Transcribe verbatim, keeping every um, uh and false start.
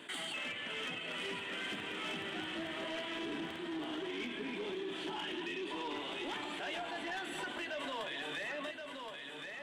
Остается предо мной, любимый.